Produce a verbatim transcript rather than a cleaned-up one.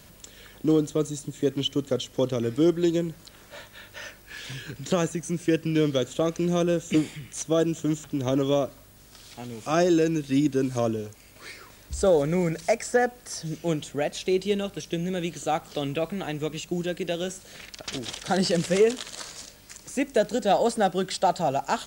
neunundzwanzigsten vierten Stuttgart Sporthalle Böblingen, dreißigsten vierten Nürnberg Frankenhalle, zweiten fünften Hannover Eilenriedenhalle. So, nun Accept und Red steht hier noch, das stimmt nicht mehr, wie gesagt, Don Dokken, ein wirklich guter Gitarrist, uh, kann ich empfehlen. siebter dritter Osnabrück Stadthalle,